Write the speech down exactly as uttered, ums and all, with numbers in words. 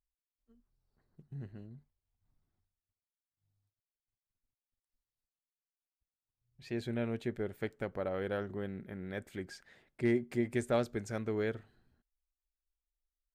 Ujú. Sí, es una noche perfecta para ver algo en, en Netflix. ¿Qué, qué, qué estabas pensando ver?